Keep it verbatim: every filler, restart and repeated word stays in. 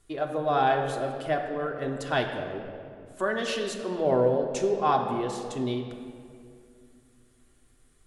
of the lives of Kepler and Tycho furnishes a moral too obvious to need